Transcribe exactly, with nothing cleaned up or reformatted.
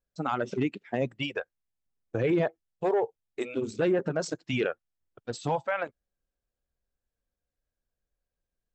على شريكه حياه جديده. فهي طرق انه ازاي يتناسى كتيره، بس هو فعلا